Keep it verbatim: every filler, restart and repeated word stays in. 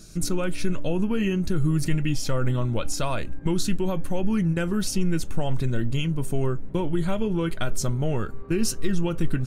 selection all the way into who's going to be starting on what side. Most people have probably never seen this prompt in their game before, but we have a look at some more. This is what the